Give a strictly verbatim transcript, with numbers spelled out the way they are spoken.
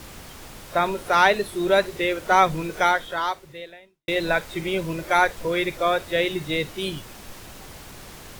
तमसाइल सूरज देवता हुनका शाप देलनि जे लक्ष्मी हुनका छोड़ि कऽ चलि जेती।